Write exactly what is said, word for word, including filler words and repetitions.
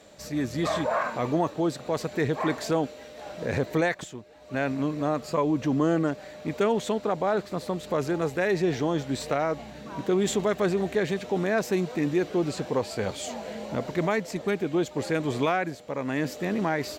se existe alguma coisa que possa ter reflexão, é, reflexo, né, no, na saúde humana. Então são trabalhos que nós estamos fazendo nas dez regiões do estado. Então isso vai fazer com que a gente comece a entender todo esse processo, né, porque mais de cinquenta e dois por cento dos lares paranaenses têm animais.